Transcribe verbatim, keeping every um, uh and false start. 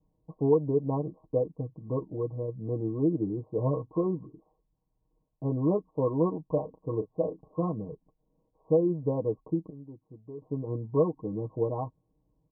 Ford did not expect that the book would have many readers or approvers, and looked for little practical effect from it, save that of keeping the tradition unbroken of what I